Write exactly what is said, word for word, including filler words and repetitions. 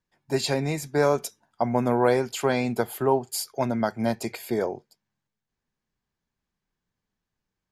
The Chinese built a monorail train that floats on a magnetic field.